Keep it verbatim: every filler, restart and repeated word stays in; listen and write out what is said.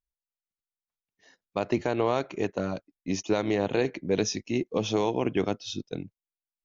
Vatikanoak eta islamiarrek bereziki oso gogor jokatu zuten.